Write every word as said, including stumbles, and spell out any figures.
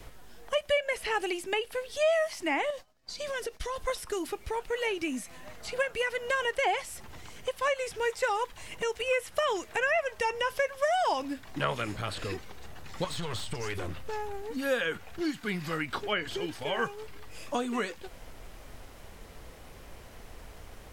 I've been Miss Hatherley's mate for years now. She runs a proper school for proper ladies. She won't be having none of this. If I lose my job, it'll be his fault, and I haven't done nothing wrong. Now then, Pascal, what's your story then? Yeah, who's been very quiet so far? I, Rip.